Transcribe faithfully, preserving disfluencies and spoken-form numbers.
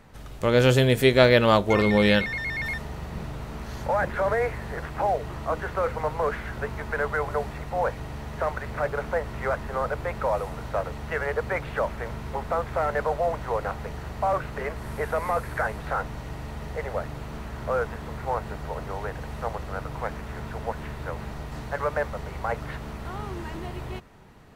Porque eso significa que no me acuerdo muy bien. Alright, Tommy, it's Paul. I just heard from a mush that you've been a real naughty boy. Somebody's taken offence to you acting like a big guy all of a sudden, giving it a big shot thing. Well, don't say I never warned you or nothing. Boasting is a mug's game, son. Anyway, I heard there's some prices put on your head and someone's gonna have a crack at you, so watch yourself. And remember me, mate.